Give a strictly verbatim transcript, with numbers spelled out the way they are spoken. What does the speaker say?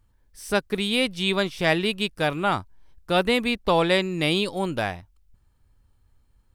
सक्रिय जीवन-शैली गी करना कदें बी तौले नेईं होंदा ऐ।